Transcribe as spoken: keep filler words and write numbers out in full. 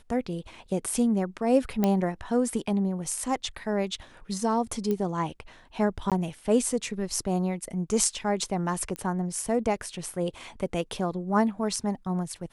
thirty, yet seeing their brave commander oppose the enemy with such courage, resolved to do the like. Hereupon they faced the troop of Spaniards and discharged their muskets on them so dexterously that they killed one horseman almost with